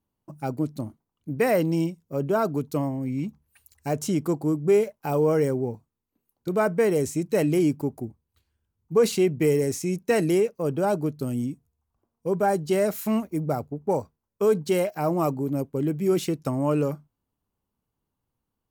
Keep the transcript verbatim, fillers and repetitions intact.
àgùntàn. Bẹ́ẹ̀ ni ọ̀dọ́ àgùntàn yìí àti ìkookò gbé àwọ̀ rẹ̀ wọ̀ tó bá bẹ̀rẹ̀ sí tẹ̀lé ìkookò. Bó ṣe bẹ̀rẹ̀ sí tẹ̀lé ọ̀dọ́ àgùntàn yìí, ó bá jẹ́ fún ìgbà púpọ̀. Ó jẹ àwọn àgùntàn pẹ̀lú bí ó ṣe tàn wọ́n lọ.